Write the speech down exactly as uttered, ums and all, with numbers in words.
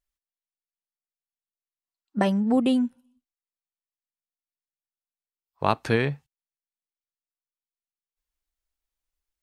Bánh pudding. 와플.